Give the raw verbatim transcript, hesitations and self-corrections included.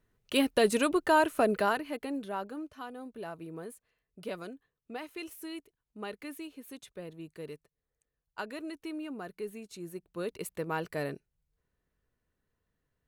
کینٛہہ تجرُبہٕ کار فنکار ہٮ۪کَن راگم تھانم پلاوی منٛز گٮ۪وَن محفِل سۭتۍ مرکزی حصٕچ پیروی کٔرتھ، اگر نہٕ تِم یہِ مرکزی چیزٕکۍ پٲٹھۍ استعمال کرن۔